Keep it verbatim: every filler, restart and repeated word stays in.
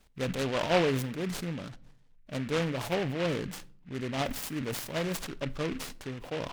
yet they were always in good humor, and during the whole voyage we did not see the slightest approach to a quarrel.